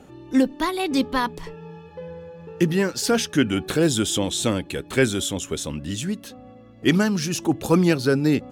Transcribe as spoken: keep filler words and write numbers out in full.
le palais des papes. Eh bien, sache que de treize cent cinq à treize cent soixante-dix-huit, et même jusqu'aux premières années